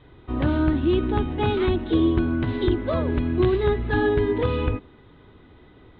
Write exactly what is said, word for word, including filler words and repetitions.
Los hitos ven aquí y ¡pum! Una sonrisa.